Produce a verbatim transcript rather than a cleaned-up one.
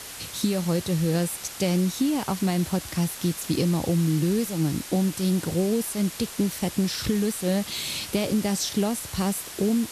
hier heute hörst. Denn hier auf meinem Podcast geht es wie immer um Lösungen, um den großen, dicken, fetten Schlüssel, der in das Schloss passt, um